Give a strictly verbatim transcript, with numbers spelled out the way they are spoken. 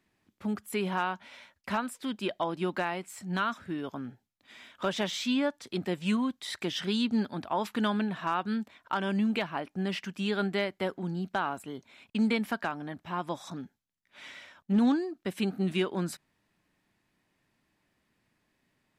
punkt c h kannst du die Audioguides nachhören. Recherchiert, interviewt, geschrieben und aufgenommen haben anonym gehaltene Studierende der Uni Basel in den vergangenen paar Wochen. Nun befinden wir uns